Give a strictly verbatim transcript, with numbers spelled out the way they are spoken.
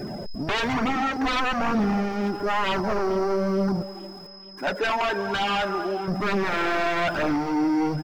بل هم منكرون فتول عنهم فما أنت